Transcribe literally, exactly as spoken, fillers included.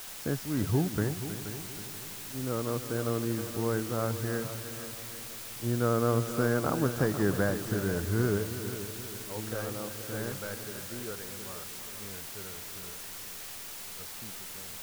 Since we hooping, you know what I'm saying, on these boys out here, you know what I'm saying, I'm going to take it back to the hood. Okay. You know what I'm saying? Back to the D or the M I? Yeah, to the, to the, let's keep it going.